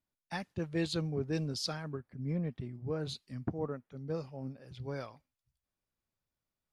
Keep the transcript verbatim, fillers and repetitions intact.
Activism within the cyber community was important to Milhon as well.